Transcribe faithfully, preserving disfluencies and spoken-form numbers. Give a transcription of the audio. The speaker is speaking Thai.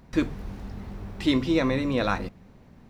คือทีมพี่ยังไม่ได้มีอะไร